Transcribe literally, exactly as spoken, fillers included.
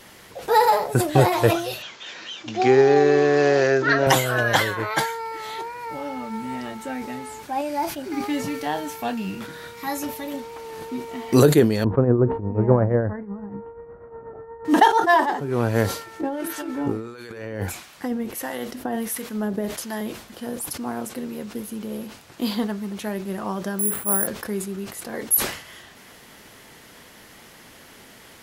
Good night. Oh man, sorry guys. Why are you laughing? Because your dad is funny. How's he funny? Look at me, I'm funny looking. Look at my hair. Bella! Look at my hair. Bella's so good. Look at the hair. I'm excited to finally sleep in my bed tonight because tomorrow's going to be a busy day and I'm going to try to get it all done before a crazy week starts.